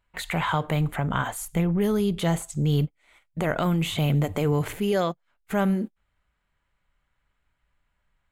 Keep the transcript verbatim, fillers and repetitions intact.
extra helping from us. They really just need their own shame that they will feel from